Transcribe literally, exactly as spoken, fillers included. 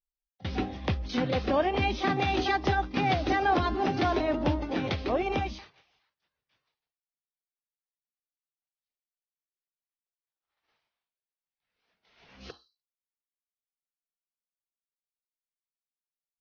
ছেলে তোর নেশা নেশা চোখে যেন আগুন জ্বলে বুকে ওই নেশা